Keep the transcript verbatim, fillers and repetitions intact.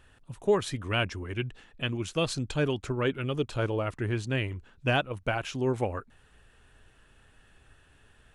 Of course he graduated, and was thus entitled to write another title after his name, that of Bachelor of Art.